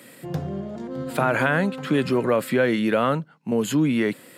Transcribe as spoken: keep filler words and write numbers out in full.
فرهنگ توی جغرافیای ایران موضوعیه